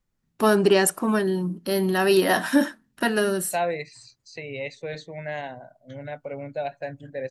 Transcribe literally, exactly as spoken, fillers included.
pondrías como en, en la vida. Pues los, ¿Sabes? Sí, eso es una, una pregunta bastante interesante.